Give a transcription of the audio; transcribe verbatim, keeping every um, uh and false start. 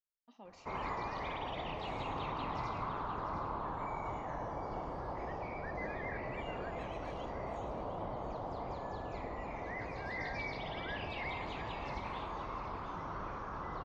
好吃吗？